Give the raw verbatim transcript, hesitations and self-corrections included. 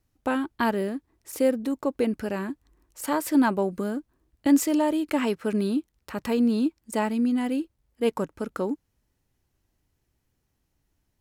पा आरो शेरडुकपेनफोरा सा सोनाबावबो ओनसोलारि गाहायफोरनि थाथायनि जारिमिनारि रेकर्डफोरखौ